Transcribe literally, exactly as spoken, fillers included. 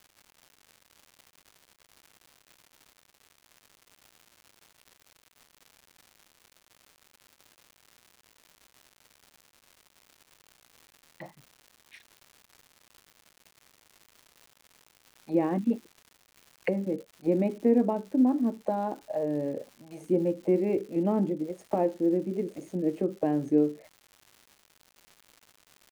Yani, evet, yemeklere baktım ben. Hatta, eee, biz yemekleri Yunanca bile sipariş verebiliriz. İsimleri çok benziyor.